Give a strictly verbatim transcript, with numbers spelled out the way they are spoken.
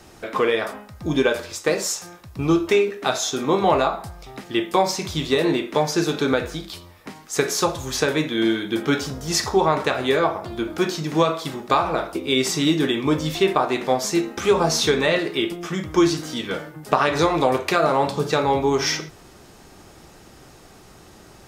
la colère ou de la tristesse, notez à ce moment-là les pensées qui viennent, les pensées automatiques, cette sorte, vous savez, de, de petits discours intérieurs, de petites voix qui vous parlent, et essayez de les modifier par des pensées plus rationnelles et plus positives. Par exemple, dans le cas d'un entretien d'embauche,